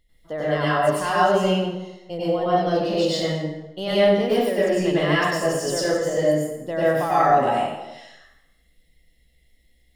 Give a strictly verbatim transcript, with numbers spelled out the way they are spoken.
There now is housing in one location, and if there's even access to services, they're far away.